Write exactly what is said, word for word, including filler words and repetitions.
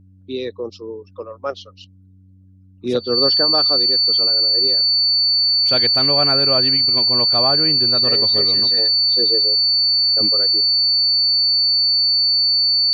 pie con sus con los mansos. Y otros dos que han bajado directos a la ganadería. O sea, que están los ganaderos allí con, con los caballos intentando sí, recogerlos, sí, sí, ¿no? Sí, sí, sí, sí. Están por aquí.